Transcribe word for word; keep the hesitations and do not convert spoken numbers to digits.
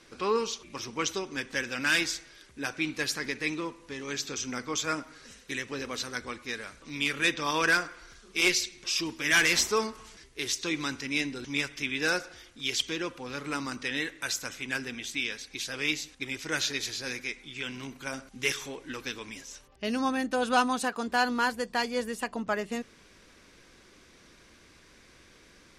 A todos, por supuesto, me perdonáis la pinta esta que tengo, pero esto es una cosa que le puede pasar a cualquiera. Mi reto ahora es superar esto. Estoy manteniendo mi actividad y espero poderla mantener hasta el final de mis días. Y sabéis que mi frase es esa de que yo nunca dejo lo que comienzo. En un momento os vamos a contar más detalles de esa comparecencia.